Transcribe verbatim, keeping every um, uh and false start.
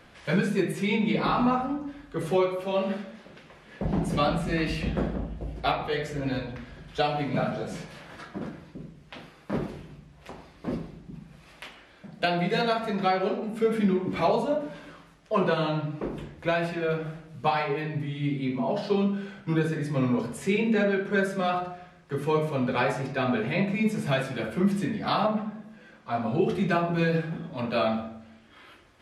Dann müsst ihr zehn G A machen, gefolgt von zwanzig abwechselnden Jumping Lunges. Dann wieder nach den drei Runden fünf Minuten Pause und dann gleiche Buy-in wie eben auch schon, nur dass ihr diesmal nur noch zehn Devil Press macht, gefolgt von dreißig Dumbbell Hand Cleans, das heißt wieder fünfzehn die Arme, einmal hoch die Dumbbell und dann